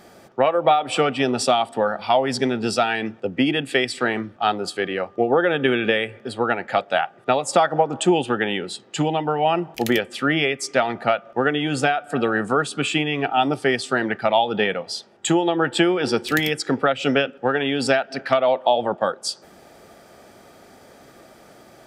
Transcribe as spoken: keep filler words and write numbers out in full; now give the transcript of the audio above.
Router Bob showed you in the software how he's going to design the beaded face frame on this video. What we're going to do today is we're going to cut that. Now let's talk about the tools we're going to use. Tool number one will be a three eighths down cut. We're going to use that for the reverse machining on the face frame to cut all the dados. Tool number two is a three eighths compression bit. We're going to use that to cut out all of our parts.